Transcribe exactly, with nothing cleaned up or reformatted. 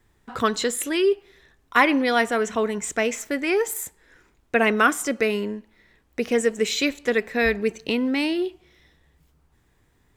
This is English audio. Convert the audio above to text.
Consciously, I didn't realize I was holding space for this, but I must have been, because of the shift that occurred within me